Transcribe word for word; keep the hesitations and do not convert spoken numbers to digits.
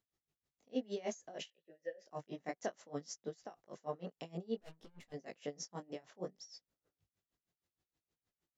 A B S urged users of infected phones to stop performing any banking transactions on their phones.